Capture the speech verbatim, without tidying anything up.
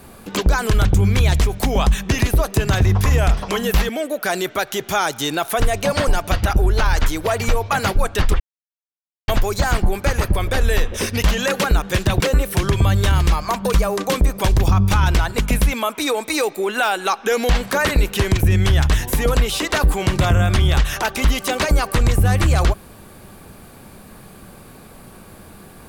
Tugano natumia chukua, bili zote nalipia. Mwenyezi Mungu kanipa kipaji, nafanya gemu napata ulaji. Waliobana wote tu mambo yangu mbele kwa mbele. Nikilewa napenda weni fuluma nyama, mambo ya ugombi kwangu hapana. Nikizima mbio mbio kulala, demu mkali nikimzimia. Sioni shida kumgaramia, akijichanganya kunizalia.